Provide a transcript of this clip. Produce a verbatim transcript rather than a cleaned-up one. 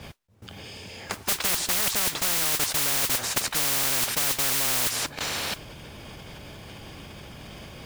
Okay, so here's how I'm playing all this madness that's going on in five more miles.